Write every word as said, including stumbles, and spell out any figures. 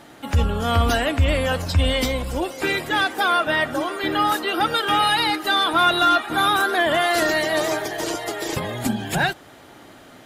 आवेंगे अच्छे ऊपी जाता वे डोमिनोज हम रोए जहाँ लाता ने